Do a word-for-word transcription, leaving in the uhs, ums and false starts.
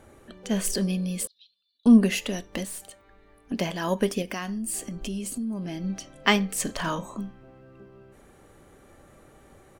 dass du in den nächsten Minuten ungestört bist und erlaube dir ganz in diesen Moment einzutauchen.